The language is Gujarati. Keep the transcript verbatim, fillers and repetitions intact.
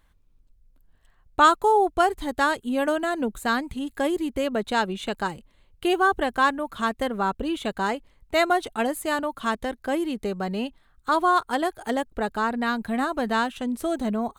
પાકો ઉપર થતા ઈયળોના નુકસાનથી કઈ રીતે બચાવી શકાય, કેવા પ્રકારનું ખાતર વાપરી શકાય તેમજ અળસિયાનું ખાતર કઈ રીતે બને આવા અલગ અલગ પ્રકારના ઘણા બધા સંશોધનો